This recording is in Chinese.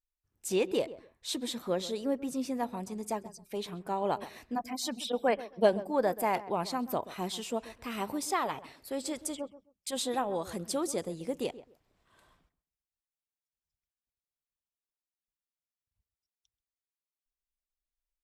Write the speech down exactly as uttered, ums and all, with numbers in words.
节点是不是合适？因为毕竟现在黄金的价格非常高了，那它是不是会稳固的在往上走，还是说它还会下来？所以这这就就是让我很纠结的一个点。